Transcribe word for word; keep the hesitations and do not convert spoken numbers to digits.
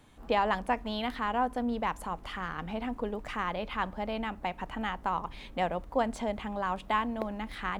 เดี๋ยวหลังจากนี้นะคะเราจะมีแบบสอบถามให้ทางคุณลูกค้าได้ทำเพื่อได้นำไปพัฒนาต่อเดี๋ยวรบกวนเชิญทาง lounge ด้านนู้นนะคะ